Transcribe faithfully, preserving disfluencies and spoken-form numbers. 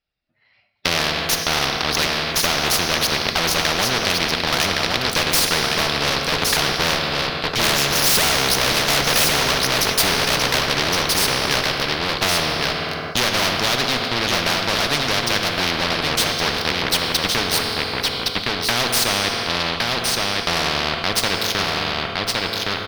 And, um, I was like, wow, this is actually I was like, I wonder if that means I'm lying. I wonder if that is straight from the the comic book. Because so I was like, I bet you know, I was like, too, and I was like, I bet he will too. Yeah, I bet he will. Um, yeah, no, I'm glad that you included on that, but I think that's actually one of the most important things because because outside outside uh, outside of church outside of church